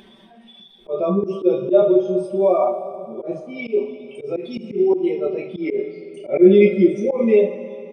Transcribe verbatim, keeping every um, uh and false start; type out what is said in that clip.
Потому что для большинства в России казаки сегодня это такие ролевики в форме,